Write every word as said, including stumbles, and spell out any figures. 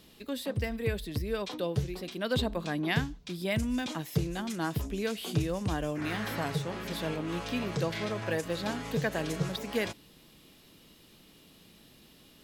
είκοσι Σεπτέμβρη έως τις δύο Οκτώβρη, ξεκινώντας από Χανιά, πηγαίνουμε Αθήνα, Ναύπλιο, Χίο, Μαρόνια, Θάσο, Θεσσαλονίκη, Λιτόχωρο, Πρέβεζα και καταλήγουμε στην Κέρκυρα.